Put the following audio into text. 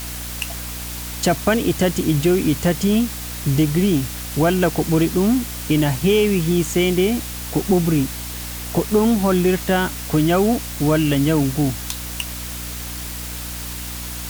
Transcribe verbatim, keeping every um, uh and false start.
capanɗe tati e jowi e tati degree walla ko ɓuri ɗum ina heewi hiisende ko ɓuɓri ko ɗum hollirta ko nyawu walla nyawu ngu.